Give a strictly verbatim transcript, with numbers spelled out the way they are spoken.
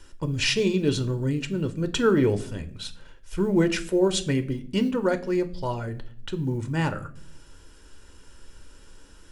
A machine is an arrangement of material things through which force may be indirectly applied to move matter.